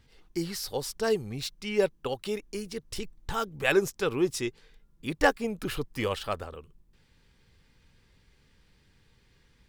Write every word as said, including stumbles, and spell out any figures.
এই সসটায় মিষ্টি আর টকের এই যে ঠিকঠাক ব্যালেন্সটা রয়েছে, এটা কিন্তু সত্যিই অসাধারণ।